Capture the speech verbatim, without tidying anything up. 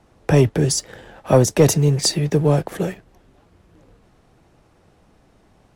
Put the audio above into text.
papers, I was getting into the workflow.